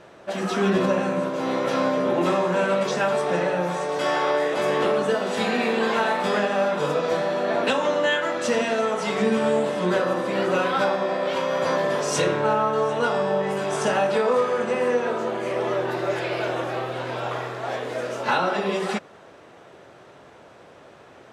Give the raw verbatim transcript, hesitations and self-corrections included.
You through the past, don't know how much time has passed. No one's ever feel like forever. No one ever tells you forever feels like home. Sitting all alone inside your head. How do you feel?